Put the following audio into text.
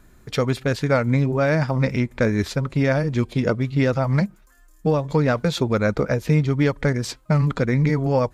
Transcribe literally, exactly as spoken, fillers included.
चौबीस पैसे का अर्निंग हुआ है, हमने एक ट्रांजेक्शन किया है जो कि अभी किया था हमने, वो आपको यहाँ पे शो कर रहा है। तो ऐसे ही जो भी आप ट्रांजेक्शन करेंगे वो आप